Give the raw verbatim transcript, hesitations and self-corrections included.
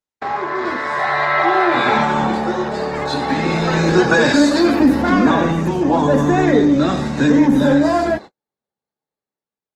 To be the best, number one, nothing less.